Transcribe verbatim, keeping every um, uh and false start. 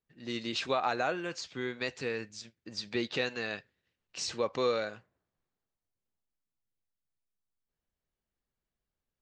les, les choix halal, là, tu peux mettre euh, du, du bacon euh, qui soit pas. euh,